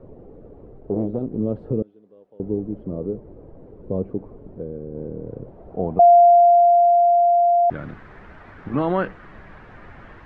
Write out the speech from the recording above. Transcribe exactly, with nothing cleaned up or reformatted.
O yüzden üniversite öğrencileri daha fazla olduğu için abi daha çok ee, orada yani. Bunu ama